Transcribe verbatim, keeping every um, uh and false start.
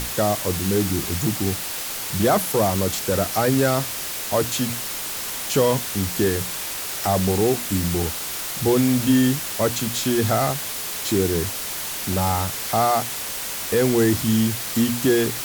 ka Odumegwu Ojukwu. Biafra nọchitere anya ọchịchọ nke agbụrụ Igbo bụ ndị ọchịchị ha chere na ha enweghị ike